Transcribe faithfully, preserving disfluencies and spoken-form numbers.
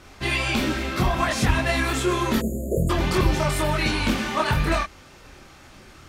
Qu'on voit jamais le jour, on couche dans son lit, on a pleuré.